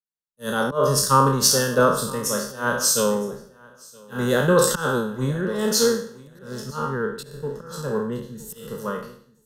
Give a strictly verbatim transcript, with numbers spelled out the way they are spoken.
And I love his comedy stand-ups and things like that. So, I mean, I know it's kind of a weird answer because it's not your typical person that would make you think of like